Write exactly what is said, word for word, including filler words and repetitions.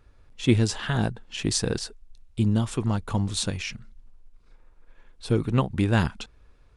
She has had, she says, enough of my conversation. So it could not be that.